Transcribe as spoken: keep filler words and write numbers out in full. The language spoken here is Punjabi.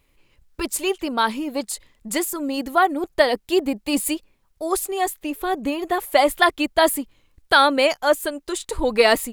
ਪਿਛਲੀ ਤਿਮਾਹੀ ਵਿੱਚ ਜਿਸ ਉਮੀਦਵਾਰ ਨੂੰ ਤਰੱਕੀ ਦਿੱਤੀ ਸੀ, ਉਸ ਨੇ ਅਸਤੀਫਾ ਦੇਣ ਦਾ ਫੈਸਲਾ ਕੀਤਾ ਸੀ ਤਾਂ ਮੈਂ ਅਸੰਤੁਸ਼ਟ ਹੋ ਗਿਆ ਸੀ।